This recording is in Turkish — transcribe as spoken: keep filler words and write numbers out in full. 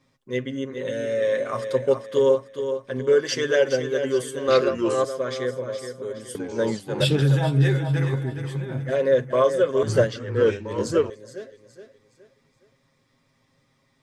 ne bileyim e, ahtapottu. Hani böyle şeylerden ya da yosunlardan falan asla şey yapamaz. Böyle üstünden yüzlemez. Pişireceğim diye ödleri kopuyorsun değil mi? Yani evet, bazıları da o yüzden şimdi böyle denize.